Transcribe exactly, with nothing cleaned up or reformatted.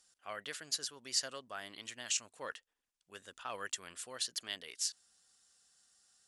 Our differences will be settled by an international court, with the power to enforce its mandates.